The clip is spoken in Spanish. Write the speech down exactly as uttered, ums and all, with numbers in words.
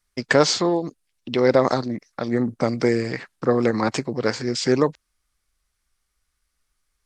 mi caso, yo era al- alguien bastante problemático, por así decirlo.